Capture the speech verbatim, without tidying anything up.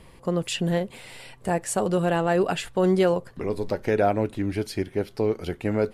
konočné, tak sa odohrávajú až v pondelok. Bylo to také dáno tím, že církev to, řekněme,